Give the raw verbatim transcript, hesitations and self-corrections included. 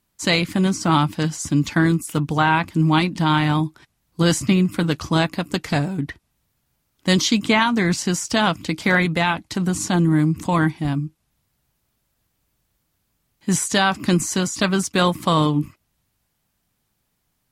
safe in his office and turns the black and white dial, listening for the click of the code. Then she gathers his stuff to carry back to the sunroom for him. His stuff consists of his billfold,